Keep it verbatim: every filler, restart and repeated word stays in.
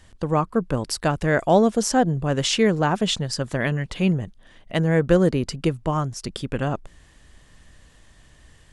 The Rockerbilts got there all of a sudden by the sheer lavishness of their entertainment and their ability to give bonds to keep it up.